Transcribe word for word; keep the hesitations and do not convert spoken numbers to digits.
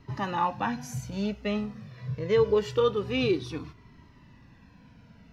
no canal, participem, entendeu? Gostou do vídeo?